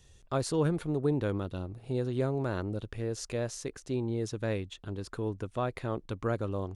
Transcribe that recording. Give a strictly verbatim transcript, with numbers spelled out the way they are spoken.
"I saw him from the window, madame. He is a young man that appears scarce sixteen years of age, and is called the Viscount de Bragelonne."